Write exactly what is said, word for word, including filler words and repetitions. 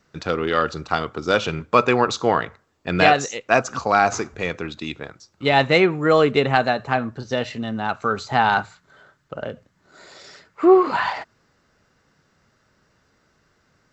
in total yards and time of possession, but they weren't scoring. And that's yeah, it, that's classic Panthers defense. Yeah, they really did have that time of possession in that first half. But, whew.